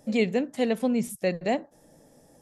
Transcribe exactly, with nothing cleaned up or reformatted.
Girdim, telefonu istedi.